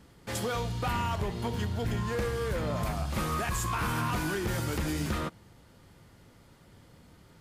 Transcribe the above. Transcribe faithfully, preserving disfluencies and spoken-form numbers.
twelve barrel boogie woogie, yeah, that's my remedy.